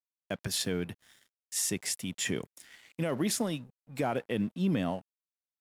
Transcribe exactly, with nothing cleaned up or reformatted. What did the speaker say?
episode sixty-two. You know, I recently got an email